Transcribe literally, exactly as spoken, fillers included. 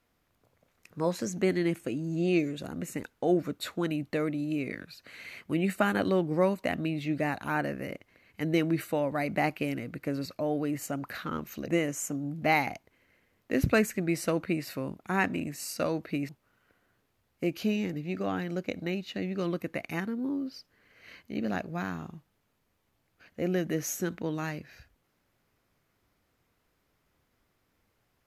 Most has been in it for years. I'm saying over twenty, thirty years. When you find that little growth, that means you got out of it. And then we fall right back in it because there's always some conflict, this, some that. This place can be so peaceful. I mean, so peaceful. It can. If you go out and look at nature, you go look at the animals, and you be like, wow, they live this simple life.